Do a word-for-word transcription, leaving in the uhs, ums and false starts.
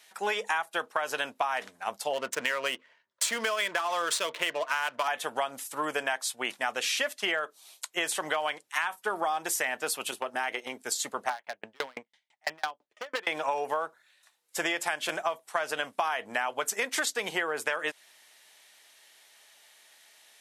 after President Biden. I'm told it's a nearly two million dollars or so cable ad buy to run through the next week. Now, the shift here is from going after Ron DeSantis, which is what MAGA Incorporated, the super PAC, had been doing, and now pivoting over to the attention of President Biden. Now, what's interesting here is there is